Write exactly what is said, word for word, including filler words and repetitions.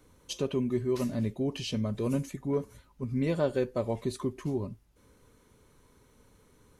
Zur Ausstattung gehören eine gotische Madonnenfigur und mehrere barocke Skulpturen.